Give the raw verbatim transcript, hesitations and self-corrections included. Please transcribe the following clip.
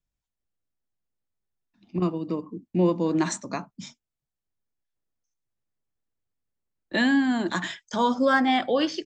麻婆豆腐、麻婆茄子とか。うん。あ、豆腐はね、美味し